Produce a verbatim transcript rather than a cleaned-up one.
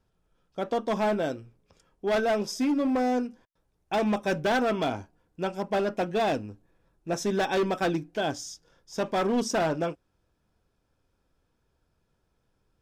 Katotohanan, walang sino man ang makadarama ng kapalatagan na sila ay makaligtas sa parusa ng